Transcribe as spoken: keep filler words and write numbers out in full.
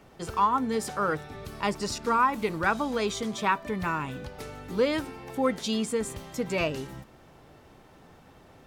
is on this earth as described in Revelation chapter nine. Live for Jesus today.